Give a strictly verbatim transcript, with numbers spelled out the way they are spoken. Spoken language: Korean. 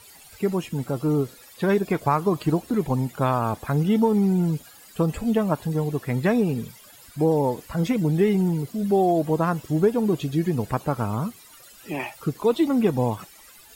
어떻게 보십니까? 그 제가 이렇게 과거 기록들을 보니까 반기문 전 총장 같은 경우도 굉장히 뭐 당시 문재인 후보보다 한 두 배 정도 지지율이 높았다가 예. 그 꺼지는 게 뭐